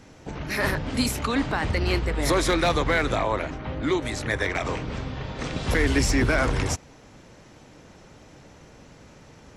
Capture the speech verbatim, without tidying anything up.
Disculpa, Teniente Baird. Soy soldado Baird ahora. Loomis me degradó. Felicidades.